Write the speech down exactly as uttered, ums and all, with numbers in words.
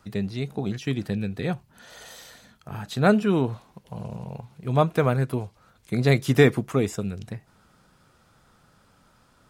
된 지 꼭 일주일이 됐는데요. 아, 지난주 어, 요맘때만 해도 굉장히 기대에 부풀어 있었는데